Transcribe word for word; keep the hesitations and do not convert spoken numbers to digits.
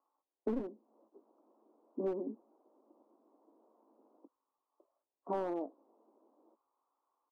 うん。うん。はい。